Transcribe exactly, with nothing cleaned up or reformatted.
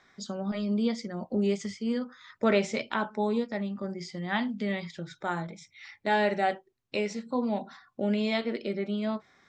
que somos hoy en día si no hubiese sido por ese apoyo tan incondicional de nuestros padres. La verdad, esa es como una idea que he tenido